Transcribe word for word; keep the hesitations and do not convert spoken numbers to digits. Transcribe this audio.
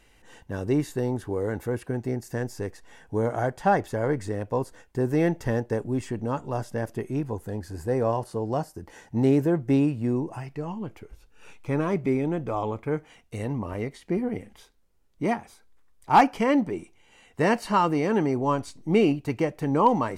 Now these things were, in First Corinthians ten six, were our types, our examples, to the intent that we should not lust after evil things as they also lusted. Neither be you idolaters. Can I be an idolater in my experience? Yes, I can be. That's how the enemy wants me to get to know myself.